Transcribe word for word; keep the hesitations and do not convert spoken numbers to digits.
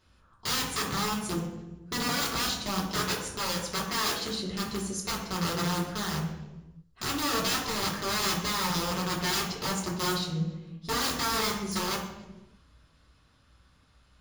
Answer, answer. Without Ashtar job experience for her, she should have to suspect on the own crime. Hanya wadaki wa Korea Valley in regard to investigation. Yai Valley Resort.